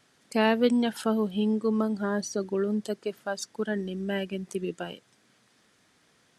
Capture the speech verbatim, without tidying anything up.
ކައިވެންޏަށްފަހު ހިންގުމަށް ހާސްވަ ގުޅުންތަކެއް ފަސްކުރަން ނިންމައިގެން ތިބި ބައެއް